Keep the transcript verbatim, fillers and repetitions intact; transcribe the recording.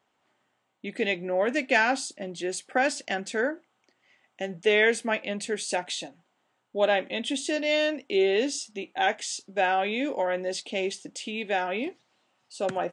You can ignore the gas and just press enter, and there's my intersection. What I'm interested in is the x value, or in this case the t value. So my